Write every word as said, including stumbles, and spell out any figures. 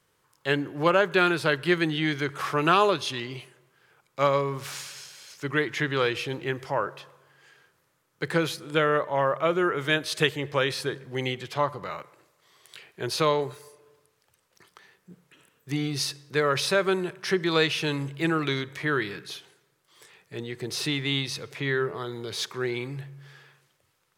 And what I've done is I've given you the chronology of the Great Tribulation in part, because there are other events taking place that we need to talk about. And so these there are seven tribulation interlude periods. And you can see these appear on the screen.